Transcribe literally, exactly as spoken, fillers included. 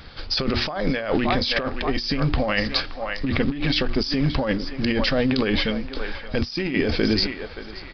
So to find that, we construct a scene point. We can reconstruct the scene point via triangulation and see if it is